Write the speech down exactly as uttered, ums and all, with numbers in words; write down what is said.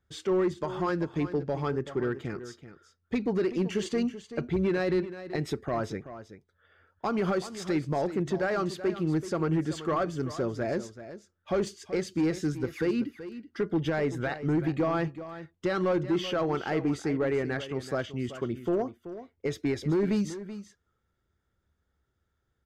stories behind the people behind the Twitter accounts. People that are interesting, opinionated, and surprising. I'm your host, Steve Molk, and today I'm speaking with someone who describes themselves as hosts SBS's The Feed, Triple J's That Movie Guy, download this show on A B C Radio National slash News twenty-four, S B S Movies,